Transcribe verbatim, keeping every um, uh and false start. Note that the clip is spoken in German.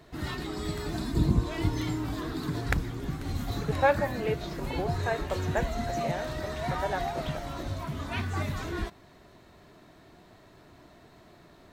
Die Bevölkerung lebt zum Großteil vom Fremdenverkehr und von der Landwirtschaft.